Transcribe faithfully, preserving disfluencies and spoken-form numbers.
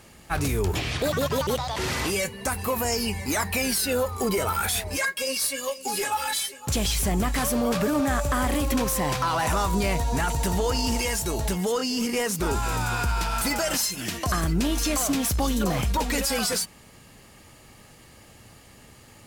Je takovej, jaký si ho uděláš. Jaký si ho uděláš. Těš se na Kazmu, Bruna a Rytmuse. Ale hlavně na tvojí hvězdu. Tvojí hvězdu. Vyber si. A my tě s ní spojíme. Pokecej se s...